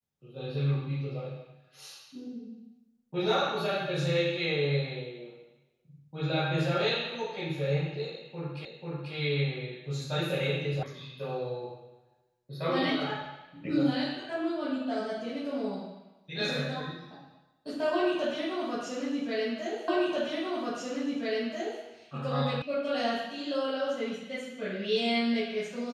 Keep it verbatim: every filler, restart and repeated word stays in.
O sea, ese grupito, ¿sabes? Ujú. Pues nada, o sea, empecé de que, pues la empecé a ver como que diferente, porque pues está diferente, ¿sabes? Un poquito, está La neta bonita. la neta está muy bonita, o sea, tiene como, Tiene o sea, está atracciones. está bonita, tiene como facciones diferentes bonita, tiene como facciones diferentes, y como que Ajá. el corto le da estilo, luego se viste súper bien, de que es como